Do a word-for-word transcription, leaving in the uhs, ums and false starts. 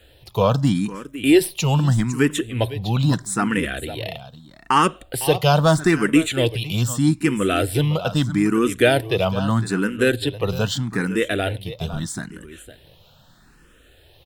ਕੌਰ ਦੀ ਇਸ ਚੋਣ ਮੁਹਿੰਮ ਵਿੱਚ ਮਕਬੂਲੀਅਤ ਸਾਹਮਣੇ ਆ ਰਹੀ ਹੈ। ਆਪ ਸਰਕਾਰ ਵਾਸਤੇ ਵੱਡੀ ਚੁਣੌਤੀ ਇਹ ਸੀ ਕਿ ਮੁਲਾਜ਼ਮ ਅਤੇ ਬੇਰੋਜ਼ਗਾਰ ਧਿਰਾਂ ਵੱਲੋਂ ਜਲੰਧਰ 'ਚ ਪ੍ਰਦਰਸ਼ਨ ਕਰਨ ਦੇ ਐਲਾਨ ਕੀਤੇ ਹੋਏ ਸਨ।